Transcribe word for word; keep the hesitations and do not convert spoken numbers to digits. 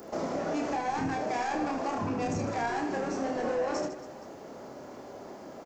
Kita akan mengkoordinasikan terus menerus